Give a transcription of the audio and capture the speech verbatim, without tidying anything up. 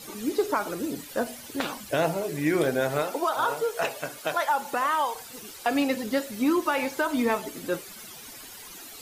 You just talking to me. That's, you know. Uh-huh, you and uh-huh. Well, I'm just, like, about, I mean, is it just you by yourself? You have the, the